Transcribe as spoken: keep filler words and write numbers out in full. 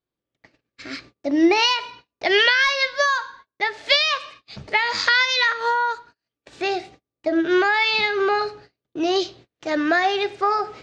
The myth, the metaphor, the fifth, the higher, fifth, the metaphor, the metaphor.